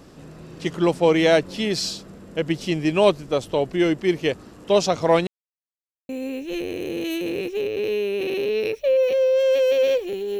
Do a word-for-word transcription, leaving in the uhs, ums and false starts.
κυκλοφοριακής επικινδυνότητας το οποίο υπήρχε τόσα χρόνια.